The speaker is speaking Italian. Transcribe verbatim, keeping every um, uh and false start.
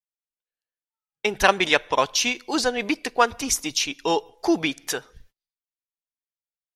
Entrambi gli approcci usano i bit quantistici o qubit.